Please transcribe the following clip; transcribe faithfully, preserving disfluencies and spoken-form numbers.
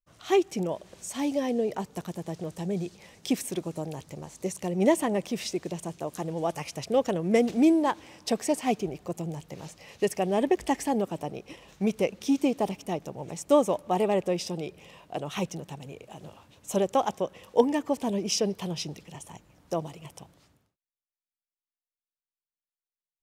ハイティの災害のあった方たちのために寄付することになっています。ですから皆さんが寄付してくださったお金も私たちのお金もみんな直接ハイティに行くことになっています。ですからなるべくたくさんの方に見て聞いていただきたいと思います。どうぞ我々と一緒にあのハイティのためにあのそれとあと音楽を一緒に楽しんでください。どうもありがとう。